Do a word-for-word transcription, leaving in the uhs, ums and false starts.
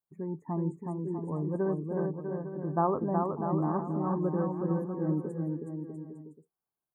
Three times history or literature, development of national literature during